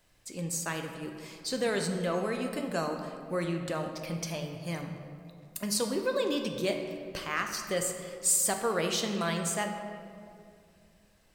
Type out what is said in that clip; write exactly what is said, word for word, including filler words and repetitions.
It's inside of you. So there is nowhere you can go where you don't contain him. And so we really need to get past this separation mindset